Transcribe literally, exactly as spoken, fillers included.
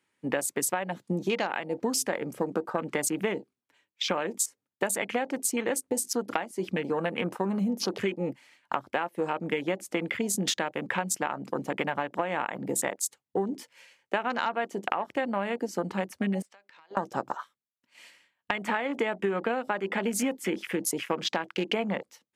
dass bis Weihnachten jeder eine Boosterimpfung bekommt, der sie will. Scholz: Das erklärte Ziel ist, bis zu dreißig Millionen Impfungen hinzukriegen. Auch dafür haben wir jetzt den Krisenstab im Kanzleramt unter General Breuer eingesetzt. Und daran arbeitet auch der neue Gesundheitsminister Karl Lauterbach. Ein Teil der Bürger radikalisiert sich, fühlt sich vom Staat gegängelt.